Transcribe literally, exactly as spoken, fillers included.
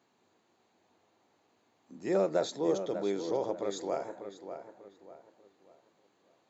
дело дошло чтобы изжога прошла